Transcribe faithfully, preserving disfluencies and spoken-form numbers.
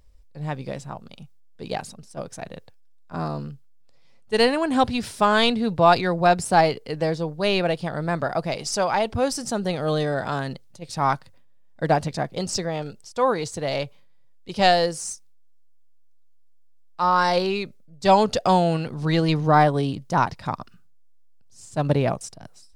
and have you guys help me. But yes, I'm so excited. Um, did anyone help you find who bought your website? There's a way, but I can't remember. Okay, so I had posted something earlier on TikTok, or not TikTok, Instagram stories today, because I don't own really riley dot com. Somebody else does.